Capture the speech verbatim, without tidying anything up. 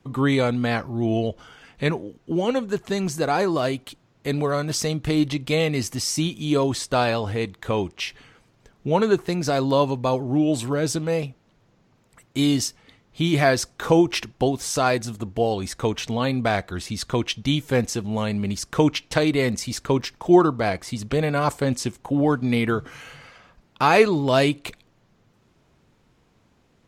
agree on Matt Rhule. And one of the things that I like, and we're on the same page again, is the C E O-style head coach. One of the things I love about Rhule's resume is he has coached both sides of the ball. He's coached linebackers. He's coached defensive linemen. He's coached tight ends. He's coached quarterbacks. He's been an offensive coordinator. I like